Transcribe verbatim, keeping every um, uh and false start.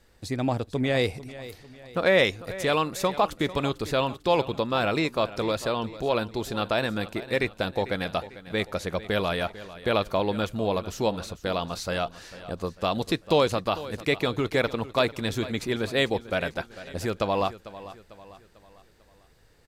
Siinä mahdottomia ehdi. No ei, että siellä on, se on kaksipiippunen juttu, siellä on tolkuton määrä liigaotteluja, siellä on puolen tusinaa tai enemmänkin erittäin kokeneita veikkausliiga-pelaajia, pelaajia, jotka on ollut myös muualla kuin Suomessa pelaamassa, ja, ja tota, mutta sitten toisaalta, että Keke on kyllä kertonut kaikki ne syyt, miksi Ilves ei voi pärjätä, ja sillä tavalla